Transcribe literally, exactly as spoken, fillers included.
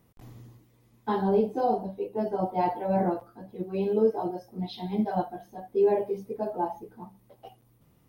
Analitza els defectes del teatre barroc, atribuint-los al desconeixement de la perspectiva artística clàssica.